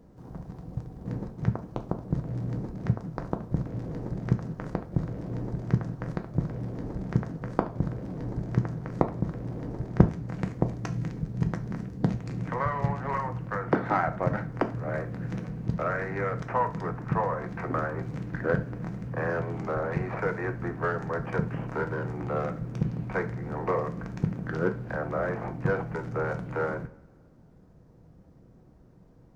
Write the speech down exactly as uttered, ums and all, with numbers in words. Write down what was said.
Hi, partner. Right. I uh, talked with Troy tonight. Good. And uh, he said he'd be very much interested in uh, taking a look. Good. And I suggested that uh,